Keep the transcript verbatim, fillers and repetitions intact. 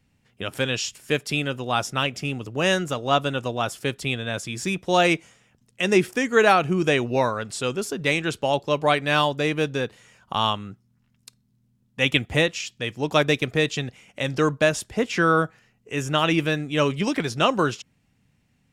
You know, finished fifteen of the last nineteen with wins, eleven of the last fifteen in S E C play, and they figured out who they were. And so this is a dangerous ball club right now, David, that um, they can pitch. They've looked like they can pitch, and and their best pitcher is not even, you know, you look at his numbers,